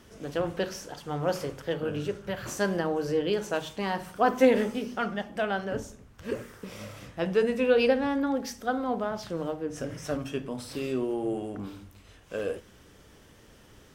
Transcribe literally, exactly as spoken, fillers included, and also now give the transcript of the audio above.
Naturellement, à ce moment-là, c'est très religieux. Personne n'a osé rire. Ça achetait un froid terrible dans, dans la noce. Elle me donnait toujours... Il avait un nom extrêmement bas, je me rappelle. Ça, ça me fait penser au... Euh,